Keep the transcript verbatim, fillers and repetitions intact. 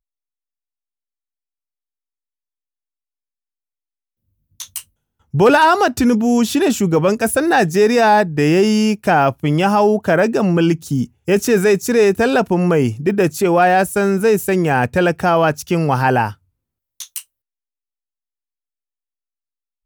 Bola Ahmed Tinubu shi ne shugaban ƙasar Najeriya da ya yi kafin ya hau karagar mulki ya ce zai cire tallafin mai duk da cewa ya san zai sanya talakawa cikin wahala.